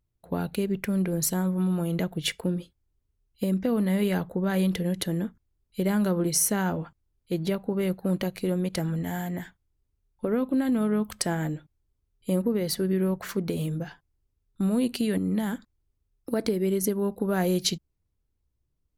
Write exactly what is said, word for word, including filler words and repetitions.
kwaka ebitundu nsanvu mu mwenda ku kikumi. Empewo nayo yakubaayo entonotono era nga buli ssaawa ejja kuba ekunta kilomita munaana. Olwokuna n'olwokutaano enkuba esuubirwa okufudemba. Mu wiiki yonna wateeberezebwa okubaayo ekidde